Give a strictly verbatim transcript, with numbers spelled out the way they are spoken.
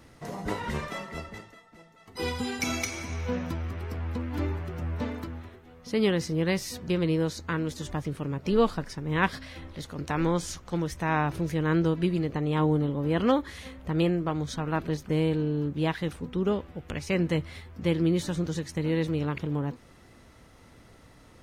Señores, señores, bienvenidos a nuestro espacio informativo, Hag Sameach. Les contamos cómo está funcionando Bibi Netanyahu en el gobierno. También vamos a hablarles del viaje futuro o presente del ministro de Asuntos Exteriores, Miguel Ángel Morat.